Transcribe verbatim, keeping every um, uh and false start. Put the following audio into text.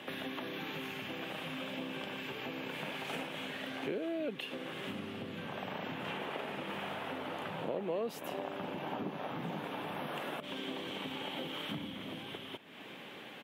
Good. Almost.